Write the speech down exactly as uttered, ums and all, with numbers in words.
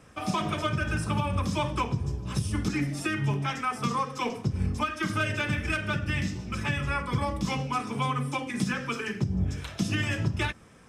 Fuck, want het is gewoon een fucked up. Alsjeblieft simpel, kijk naar zijn rotkop. Want je weet dat ik rap dat ding. Geen rap een rotkop, maar gewoon een fucking zeppelin. Shit, kijk.